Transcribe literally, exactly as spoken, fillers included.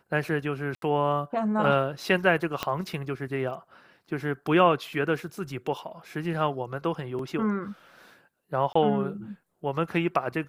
但是就是说，呃，现在这个行情就是这样，就是不要觉得是自己不好，实际上我们都很优秀。嗯，然后我们可以把这